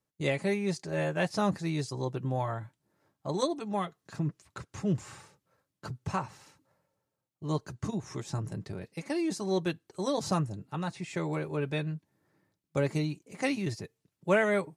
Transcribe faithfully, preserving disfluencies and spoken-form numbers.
Yeah, I could have used uh, that song. Could have used a little bit more, a little bit more kapoof, kapuff, a little kapoof or something to it. It could have used a little bit, a little something. I'm not too sure what it would have been, but it could it could have used it. Whatever